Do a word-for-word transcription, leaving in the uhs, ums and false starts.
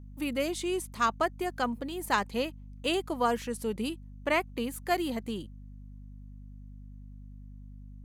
વિદેશી સ્થાપત્ય કંપની સાથે એક વર્ષ સુધી પ્રેક્ટિસ કરી હતી.